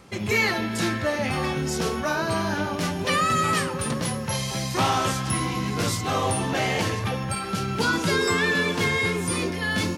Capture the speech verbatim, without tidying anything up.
Begin to dance around. Frosty the Snowman